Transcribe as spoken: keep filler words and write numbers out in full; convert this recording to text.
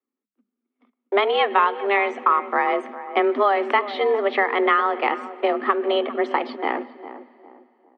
Many of Wagner's operas employ sections which are analogous to accompanied recitative.